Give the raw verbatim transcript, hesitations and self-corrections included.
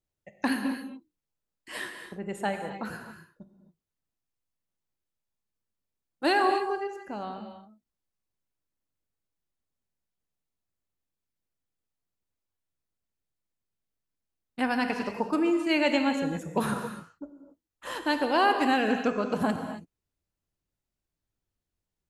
それで最後。え、本当ですか？やっぱなんかちょっと国民性が出ますよね、そこ。なんかわーってなるとこと、